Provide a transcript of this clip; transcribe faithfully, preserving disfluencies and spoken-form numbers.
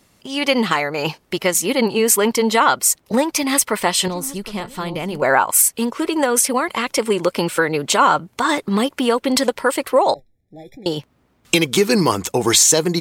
You didn't hire me because you didn't use LinkedIn Jobs. LinkedIn has professionals you can't find anywhere else, including those who aren't actively looking for a new job, but might be open to the perfect role, like me. In a given month, over seventy